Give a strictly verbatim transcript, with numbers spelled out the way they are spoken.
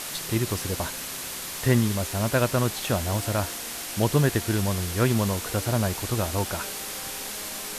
知っているとすれば、天にいますあなた方の父はなおさら求めてくる者に良いものをくださらないことがあろうか。